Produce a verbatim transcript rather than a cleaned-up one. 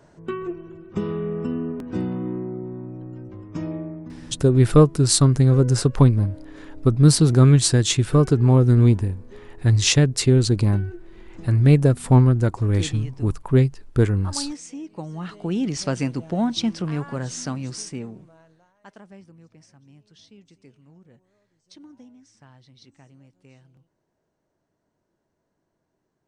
That we felt is something of a disappointment, but Missus Gummidge said she felt it more than we did, and shed tears again, and made that former declaration with great bitterness. Amanheci com um arco-íris fazendo ponte entre o meu coração e o seu. Através do meu pensamento cheio de ternura, te mandei mensagens de carinho eterno.